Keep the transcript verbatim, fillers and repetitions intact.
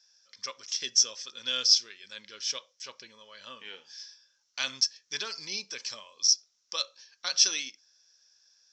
drop the kids off at the nursery and then go shop shopping on the way home. Yeah. And they don't need the cars, but actually,